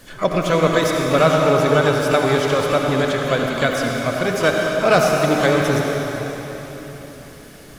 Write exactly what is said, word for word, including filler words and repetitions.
Oprócz europejskich baraży do rozegrania zostały jeszcze ostatnie mecze kwalifikacji w Afryce oraz wynikające z